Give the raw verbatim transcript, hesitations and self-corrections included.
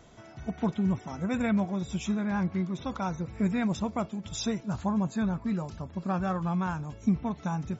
opportuno fare. Vedremo cosa succederà anche in questo caso e vedremo soprattutto se la formazione Aquilotto potrà dare una mano importante